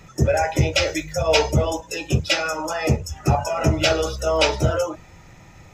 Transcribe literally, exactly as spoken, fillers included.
but I can't get me cold. Bro, thinking John Wayne. I bought them Yellowstones, little